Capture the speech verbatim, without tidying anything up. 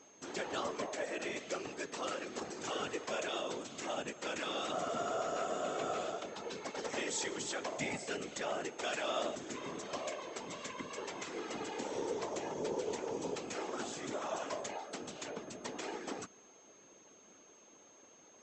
जटा में ठहरे गंगाधार उद्धार करा उद्धार करा हे शिव शक्ति संचार करा